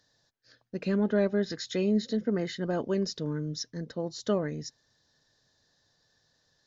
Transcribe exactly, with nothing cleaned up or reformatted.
The camel drivers exchanged information about windstorms and told stories.